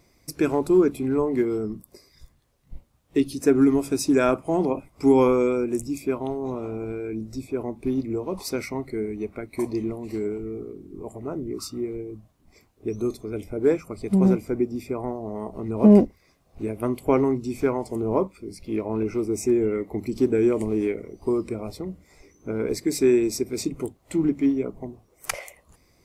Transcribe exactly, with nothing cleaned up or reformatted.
L'espéranto est une langue euh, équitablement facile à apprendre pour euh, les différents euh, les différents pays de l'Europe, sachant qu'il n'y a pas que des langues euh, romanes, il y a aussi euh, il y a d'autres alphabets. Je crois qu'il y a trois mmh. alphabets différents en, en Europe. Mmh. Il y a vingt-trois langues différentes en Europe, ce qui rend les choses assez euh, compliquées d'ailleurs dans les euh, coopérations. Euh, est-ce que c'est c'est facile pour tous les pays à apprendre ?